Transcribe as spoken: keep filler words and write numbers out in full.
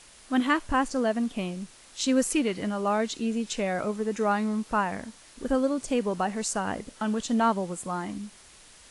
When half-past eleven came, she was seated in a large easy chair over the drawing-room fire, with a little table by her side, on which a novel was lying.